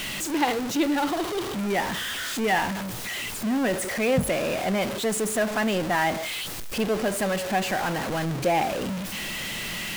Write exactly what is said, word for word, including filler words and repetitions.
spend, you know? Yeah, yeah. No, it's crazy. And it just is so funny that people put so much pressure on that one day.